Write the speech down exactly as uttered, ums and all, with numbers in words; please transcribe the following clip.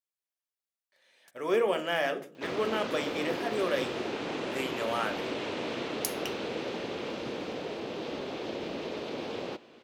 Rũũĩ rwa Nile nĩguo namba igĩrĩ harĩ ũraihu thĩinĩ wa thĩ.